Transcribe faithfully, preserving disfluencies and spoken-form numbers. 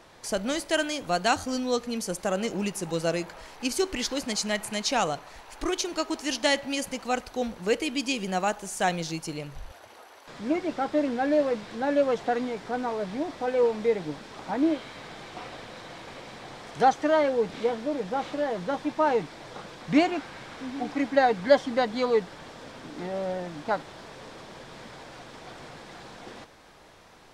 С одной стороны, вода хлынула к ним со стороны улицы Бозарык. И все пришлось начинать сначала. Впрочем, как утверждает местный квартком, в этой беде виноваты сами жители. Люди, которые на левой, на левой стороне канала живут, по левому берегу, они застраивают, я же говорю, застраивают, засыпают берег, укрепляют, для себя делают, э, как